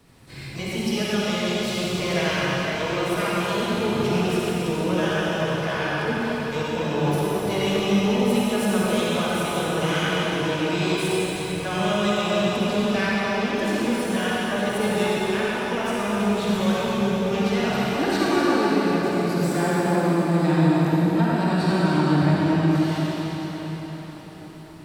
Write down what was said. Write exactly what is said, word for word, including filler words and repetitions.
Nesse dia também a gente terá o lançamento de uma escritora no mercado. Eu conosco terei músicas também participantes do Luiz. Então é um evento que está com muita felicidade para receber a população de Montefort e o mundo em geral. Ela é chamada nas redes sociais para o acompanhamento, bacana chamada, né?